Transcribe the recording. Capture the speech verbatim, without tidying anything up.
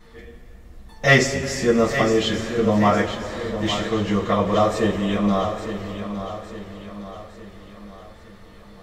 ASICS, jedna z fajniejszych chyba marek, jeśli chodzi o kolaborację i jedna